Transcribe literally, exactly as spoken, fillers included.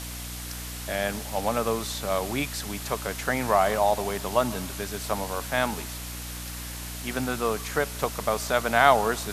And on one of those uh, weeks, we took a train ride all the way to London to visit some of our families. Even though the trip took about seven hours,